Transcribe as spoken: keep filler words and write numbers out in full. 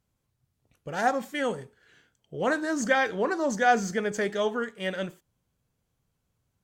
But I have a feeling one of those guys, one of those guys is going to take over, and un-